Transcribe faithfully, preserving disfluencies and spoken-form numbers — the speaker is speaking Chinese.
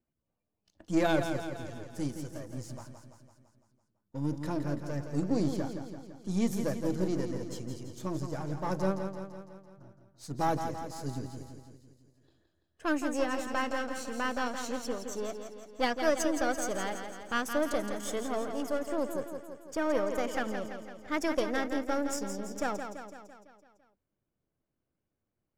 第二次就是这一次在里斯本。我们看看，再回顾一下第一次在伯特利的那个情形，创世纪二十八章十八节十九节。创世纪二十八章十八到十九节，雅各清早起来，把所整的石头立作柱子，浇油在上面，他就给那地方起名叫